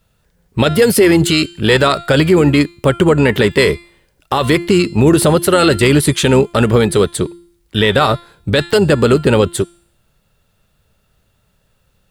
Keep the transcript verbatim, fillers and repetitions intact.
మద్యం సేవించి లేదా కలిగి ఉండి పట్టుబడినట్లయితే ఆ వ్యక్తి మూడు సంవత్సరాల జైలు శిక్షను అనుభవించవచ్చు లేదా బెత్తం దెబ్బలు తినవచ్చు.